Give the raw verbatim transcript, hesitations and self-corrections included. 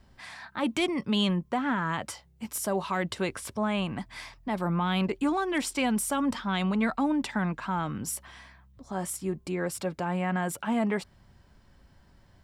I didn't mean that. It's so hard to explain. Never mind, you'll understand sometime when your own turn comes. Bless you, dearest of Dianas, I understand.